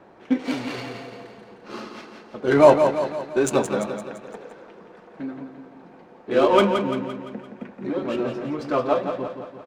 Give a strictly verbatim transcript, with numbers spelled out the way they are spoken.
Überhaupt. Da ist noch mehr. Genau. Ja, und? Du musst da rein.